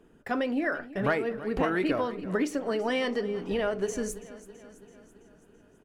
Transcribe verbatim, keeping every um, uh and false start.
coming here. I mean, right. we've, we've had Rico. people recently land, and, you know, this is